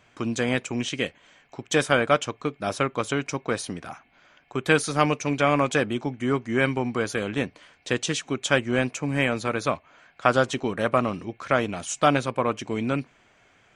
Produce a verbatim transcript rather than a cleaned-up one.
분쟁의 종식에 국제사회가 적극 나설 것을 촉구했습니다. 구테르스 사무총장은 어제 미국 뉴욕 유엔 본부에서 열린 제칠십구 차 유엔 총회 연설에서 가자지구, 레바논, 우크라이나, 수단에서 벌어지고 있는